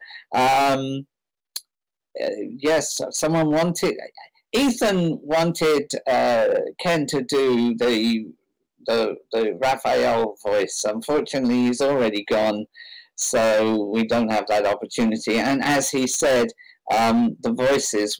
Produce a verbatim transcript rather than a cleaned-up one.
Um, uh, yes, someone wanted, Ethan wanted uh, Ken to do the, the, the Raphael voice. Unfortunately, he's already gone, so we don't have that opportunity. And as he said, um, the voices